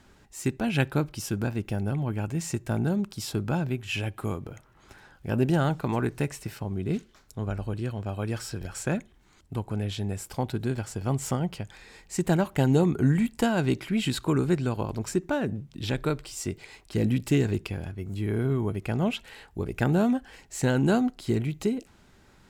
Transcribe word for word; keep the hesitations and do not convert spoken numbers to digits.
C'est pas Jacob qui se bat avec un homme, regardez, c'est un homme qui se bat avec Jacob. Regardez bien hein, comment le texte est formulé. On va le relire, on va relire ce verset. Donc on est Genèse trente-deux, verset vingt-cinq. C'est alors qu'un homme lutta avec lui jusqu'au lever de l'aurore. Donc c'est pas Jacob qui, s'est, qui a lutté avec, euh, avec Dieu ou avec un ange ou avec un homme. C'est un homme qui a lutté